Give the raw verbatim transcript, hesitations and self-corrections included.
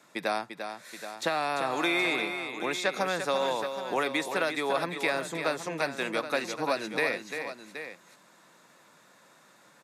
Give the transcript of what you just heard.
자, 우리 오늘 시작하면서 올해 미스터 라디오와 함께한 순간순간들 몇 가지 짚어봤는데